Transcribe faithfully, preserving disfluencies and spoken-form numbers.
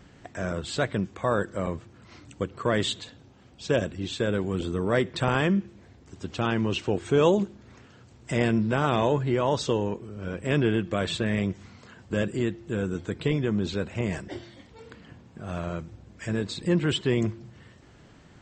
a second part of what Christ said. He said it was the right time, that the time was fulfilled, and now he also uh, ended it by saying that it uh, that the kingdom is at hand. Uh, and it's interesting